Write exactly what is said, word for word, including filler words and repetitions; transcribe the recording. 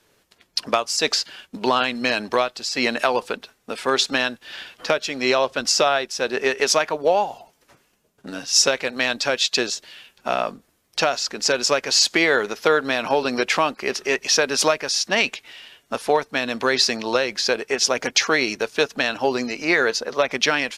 about six blind men brought to see an elephant. The first man touching the elephant's side said, it's like a wall. And the second man touched his um, tusk and said, it's like a spear. The third man holding the trunk, it, it said, it's like a snake. The fourth man embracing the legs said, it's like a tree. The fifth man holding the ear, it's like a giant